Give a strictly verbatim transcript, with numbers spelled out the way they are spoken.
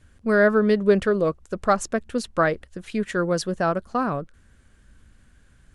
Wherever Midwinter looked, the prospect was bright, the future was without a cloud.